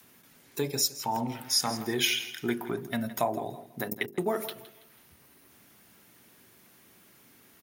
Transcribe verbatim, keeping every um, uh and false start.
Take a sponge, some dish liquid and a towel, then get to work!